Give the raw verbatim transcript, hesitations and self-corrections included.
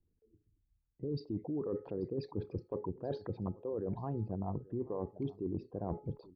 Eesti Kuurortravikeskustest pakub Värska Sanatoorium ainsana vibroakustilist teraapiat.